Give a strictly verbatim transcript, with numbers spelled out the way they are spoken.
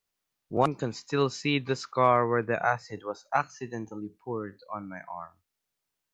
One can still see the scar where the acid was accidentally poured on my arm.